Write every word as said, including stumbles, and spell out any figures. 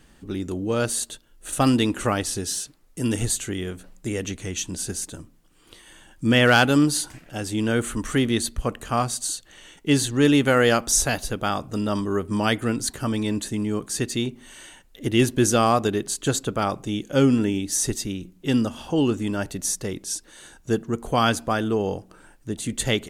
Probably the worst funding crisis in the history of the education system. Mayor Adams, as you know from previous podcasts, is really very upset about the number of migrants coming into New York City. It is bizarre that it's just about the only city in the whole of the United States that requires by law that you take